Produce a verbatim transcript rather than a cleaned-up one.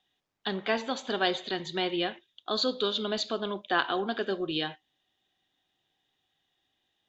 En cas dels treballs transmèdia, els autors només poden optar a una categoria.